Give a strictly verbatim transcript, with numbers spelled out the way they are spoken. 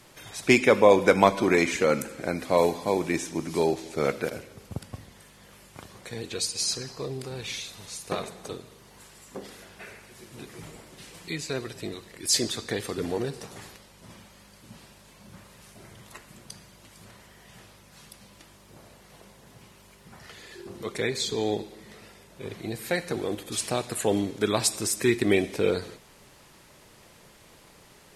speak about the maturation and how, how this would go further. Okay, just a second. I shall start. Is everything okay? It seems okay for the moment. Okay, so uh, in effect I want to start from the last statement uh,